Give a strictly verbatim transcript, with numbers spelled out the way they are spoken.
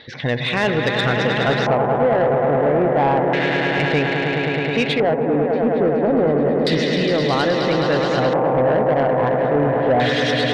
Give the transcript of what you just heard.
is kind of had with the concept of self-care is the way that I think patriarchy teaches women to see a lot of things as self-care that are actually just